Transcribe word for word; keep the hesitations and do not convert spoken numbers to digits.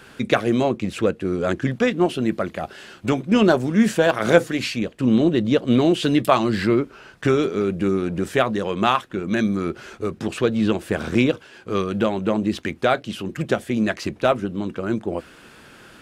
carrément qu'il soit euh, inculpé. Non, ce n'est pas le cas. Donc nous, on a voulu faire réfléchir tout le monde et dire non, ce n'est pas un jeu que euh, de, de faire des remarques, même euh, pour soi-disant faire rire, euh, dans, dans des spectacles qui sont tout à fait inacceptables. Je demande quand même qu'on...